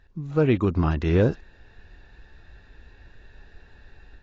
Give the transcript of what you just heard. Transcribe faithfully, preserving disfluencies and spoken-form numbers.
Very good, my dear.